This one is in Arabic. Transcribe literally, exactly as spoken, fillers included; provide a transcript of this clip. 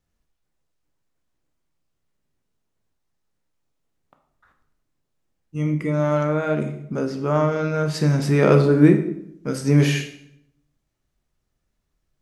يمكن على بالي بس بعمل نفسي نسيه، قصدك دي؟ بس دي مش